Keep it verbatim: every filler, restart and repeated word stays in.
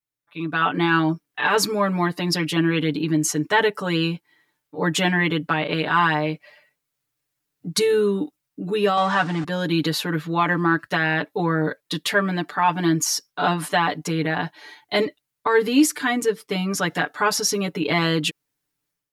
talking about now, as more and more things are generated even synthetically or generated by A I, do we all have an ability to sort of watermark that or determine the provenance of that data? And are these kinds of things like that processing at the edge,